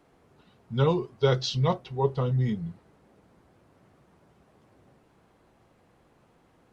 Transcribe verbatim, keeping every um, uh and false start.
No, that's not what I mean.